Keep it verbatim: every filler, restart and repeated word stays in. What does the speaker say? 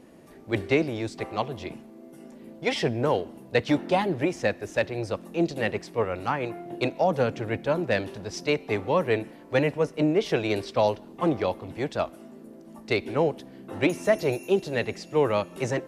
with daily use technology. You should know that you can reset the settings of Internet Explorer nine in order to return them to the state they were in when it was initially installed on your computer. Take note, resetting Internet Explorer is an